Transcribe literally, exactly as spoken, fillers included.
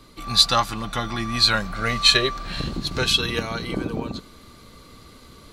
and stuff and look ugly. These are in great shape, especially uh, even the ones